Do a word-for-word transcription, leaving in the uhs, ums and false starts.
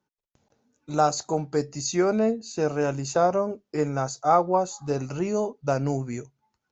Las competiciones se realizaron en las aguas del río Danubio.